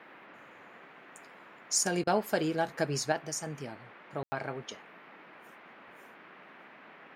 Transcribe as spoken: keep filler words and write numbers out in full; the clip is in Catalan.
Se li va oferir l'arquebisbat de Santiago, però ho va rebutjar.